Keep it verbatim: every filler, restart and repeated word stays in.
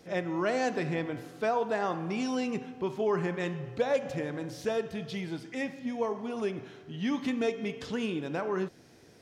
and ran to him and fell down, kneeling before him, and begged him and said to Jesus, "If you are willing, you can make me clean." And that were his